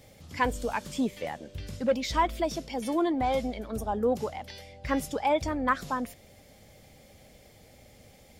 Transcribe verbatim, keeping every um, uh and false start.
kannst du aktiv werden. Über die Schaltfläche Personen melden in unserer Logo-App kannst du Eltern, Nachbarn,